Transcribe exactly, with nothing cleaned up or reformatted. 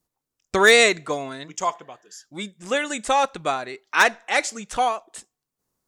thread going. We talked about this. We literally talked about it. I actually talked